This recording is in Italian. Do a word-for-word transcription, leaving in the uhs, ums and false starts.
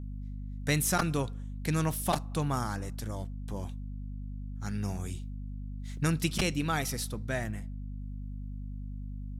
pensando che non ho fatto male troppo a noi. Non ti chiedi mai se sto bene?